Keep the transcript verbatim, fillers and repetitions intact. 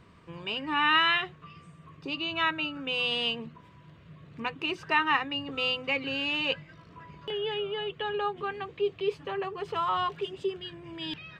Ming ha? Sige nga, Ming Ming. Mag-kiss ka nga, Ming Ming. Dali. Ay, ay, ay, talaga. Nagkikiss talaga sa akin si Ming Ming.